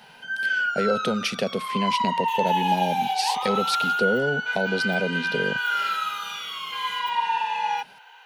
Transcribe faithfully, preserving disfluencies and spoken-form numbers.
Aj o tom, či táto finančná podpora by mala byť z európskych zdrojov alebo z národných zdrojov.